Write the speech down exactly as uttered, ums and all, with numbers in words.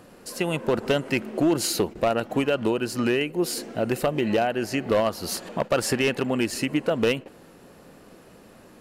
Este é um importante curso para cuidadores leigos de familiares idosos, uma parceria entre o município e também